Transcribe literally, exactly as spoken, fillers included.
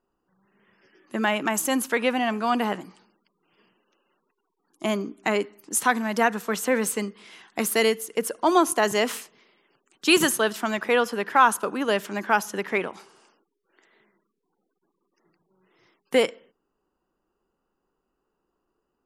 That my, my sin's forgiven and I'm going to heaven. And I was talking to my dad before service, and I said it's it's almost as if Jesus lived from the cradle to the cross, but we live from the cross to the cradle. That